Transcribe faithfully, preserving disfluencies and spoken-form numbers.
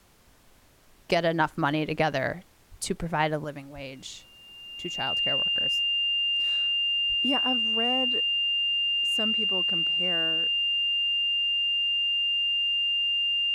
get enough money together to provide a living wage to childcare workers. Yeah, I've read some people compare